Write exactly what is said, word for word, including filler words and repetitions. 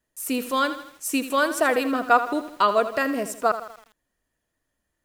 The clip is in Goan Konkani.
सिफॉन सिफॉन साडी म्हाका खूब आवडटा न्हेसपाक.